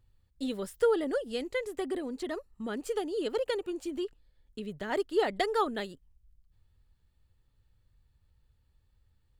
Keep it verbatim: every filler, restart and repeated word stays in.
ఈ వస్తువులను ఎంట్రన్స్ దగ్గర ఉంచడం మంచిదని ఎవరికనిపించింది? ఇవి దారికి అడ్డంగా ఉన్నాయి.